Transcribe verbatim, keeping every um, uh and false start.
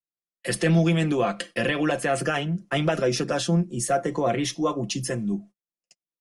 Hezte-mugimenduak erregulatzeaz gain, hainbat gaixotasun izateko arriskua gutxitzen du.